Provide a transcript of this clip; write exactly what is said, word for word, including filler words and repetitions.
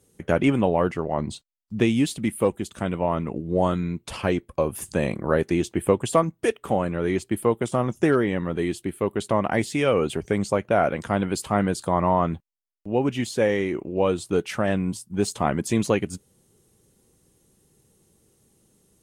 like that, even the larger ones, they used to be focused kind of on one type of thing, right? They used to be focused on Bitcoin, or they used to be focused on Ethereum, or they used to be focused on I C Os or things like that. And kind of as time has gone on, what would you say was the trend this time? It seems like it's